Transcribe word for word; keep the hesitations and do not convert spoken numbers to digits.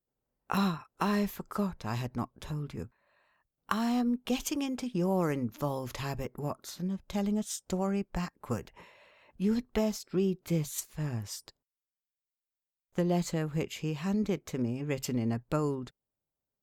Ah, I forgot I had not told you. I am getting into your involved habit, Watson, of telling a story backward. You had best read this first." The letter which he handed to me, written in a bold